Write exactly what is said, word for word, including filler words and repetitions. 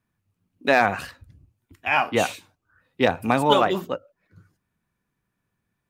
Yeah. Ouch. Yeah. Yeah. My whole so, life.